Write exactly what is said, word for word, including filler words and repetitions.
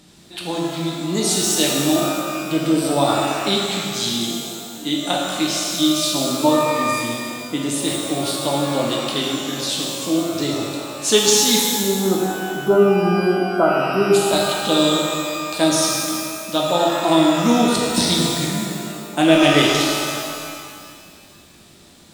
introduit nécessairement de devoir étudier et apprécier son mode de vie et les circonstances dans lesquelles elles se font dérouler. Celles-ci furent dominées par deux facteurs principaux. D'abord, un lourd tribut à la maladie.